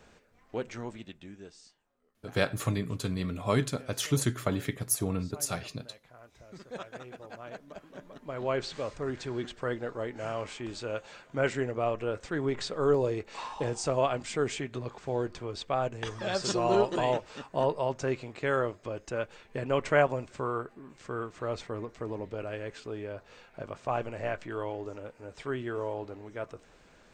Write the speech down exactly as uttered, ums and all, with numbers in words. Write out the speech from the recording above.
werden von den Unternehmen heute als Schlüsselqualifikationen bezeichnet. My wife's about thirty-two weeks pregnant right now. She's uh, measuring about uh, three weeks early, and so I'm sure she'd look forward to a spa day when this is all, all, all, all taken care of. But uh, yeah, no traveling for for, for us for for a little bit. I actually uh, I have a five and a half year old and a, and a three year old, and we got the